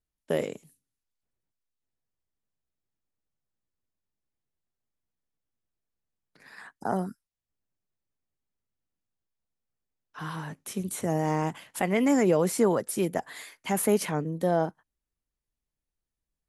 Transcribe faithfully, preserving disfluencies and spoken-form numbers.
对，嗯。啊，听起来，反正那个游戏我记得它非常的